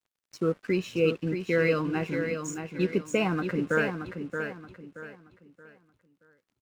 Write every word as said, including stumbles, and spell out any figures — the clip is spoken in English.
to appreciate, to appreciate imperial, imperial measurements. measurements. You could say I'm a convert.